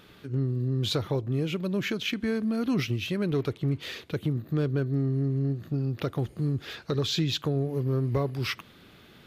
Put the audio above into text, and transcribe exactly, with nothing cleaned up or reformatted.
zachodnie, że będą się od siebie różnić. Nie będą takimi, takim, taką rosyjską babuszką,